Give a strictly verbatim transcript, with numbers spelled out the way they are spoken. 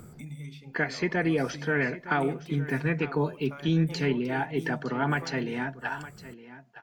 Kazetari australiar hau interneteko ekintzailea eta programatzailea da.